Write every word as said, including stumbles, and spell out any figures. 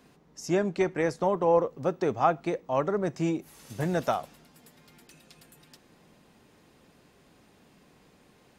CM के press note और वित्त विभाग के ऑर्डर में थी भिन्नता।